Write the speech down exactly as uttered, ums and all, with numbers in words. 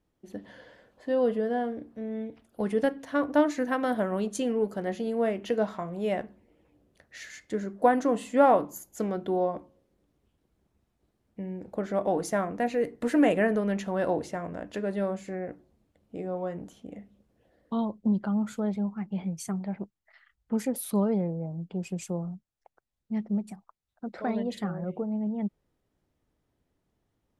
所以我觉得，嗯，我觉得他当时他们很容易进入，可能是因为这个行业是就是观众需要这么多，嗯，或者说偶像，但是不是每个人都能成为偶像的，这个就是一个问题。哦，你刚刚说的这个话题很像，叫什么？不是所有的人，就是说，应该怎么讲？他突都然一闪而能成为。过那个念头，